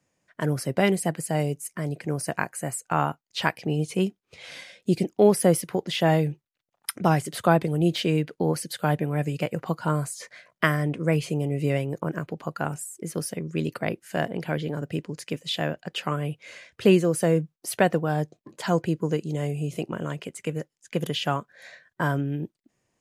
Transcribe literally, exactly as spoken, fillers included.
and also bonus episodes. And you can also access our chat community. You can also support the show by subscribing on YouTube or subscribing wherever you get your podcasts, and rating and reviewing on Apple Podcasts is also really great for encouraging other people to give the show a try. Please also spread the word, tell people that you know who you think might like it to give it, to give it a shot. Um,